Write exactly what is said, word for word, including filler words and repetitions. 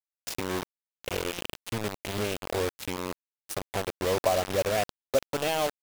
to a human being or to some kind of robot on the other end. But for now,